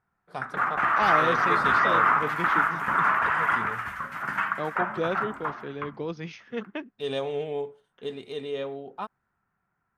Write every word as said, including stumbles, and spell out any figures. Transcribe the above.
Carta Ah, é, sei, sei, sei. É um completo, ele é igualzinho. Ele é um... Ele, ele é o... Ah,